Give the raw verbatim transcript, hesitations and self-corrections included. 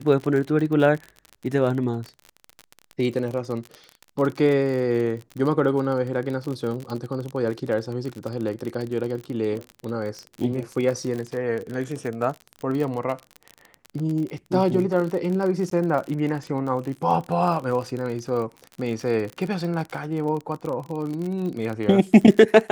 puedes poner tu auricular y te vas nomás. Sí, tenés razón. Porque yo me acuerdo que una vez era aquí en Asunción, antes cuando se podía alquilar esas bicicletas eléctricas, yo era que alquilé una vez. Y me Ujú, fui así en ese, en la bicicenda por Villamorra. Y estaba yo ujú. literalmente en la bicicenda y viene así un auto y pa, pa, me bocina, me hizo, me dice, ¿qué ves en la calle vos, cuatro ojos? Mm", me dice así, ¿verdad?